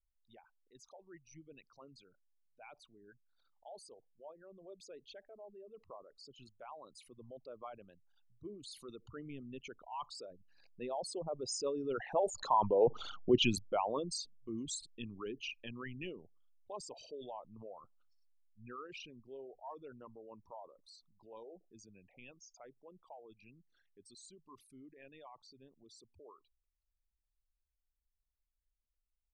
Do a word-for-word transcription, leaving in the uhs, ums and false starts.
Yeah, it's called Rejuvenate Cleanser. That's weird. Also, while you're on the website, check out all the other products, such as Balance for the multivitamin, Boost for the premium nitric oxide. They also have a cellular health combo, which is Balance, Boost, Enrich, and Renew, plus a whole lot more. Nourish and Glow are their number one products. Glow is an enhanced type one collagen. It's a superfood antioxidant with support.